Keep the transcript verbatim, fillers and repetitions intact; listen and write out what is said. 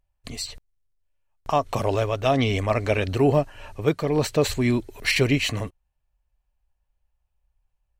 А королева Данії Маргарет друга використала свою щорічну